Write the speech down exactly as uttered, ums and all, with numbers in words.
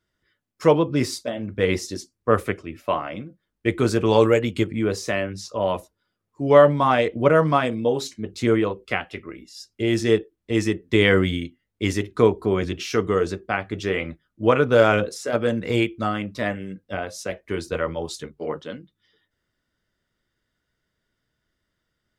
Probably spend-based is perfectly fine because it'll already give you a sense of who are my, what are my most material categories? Is it, is it dairy? Is it cocoa? Is it sugar? Is it packaging? What are the seven, eight, nine, ten uh, sectors that are most important?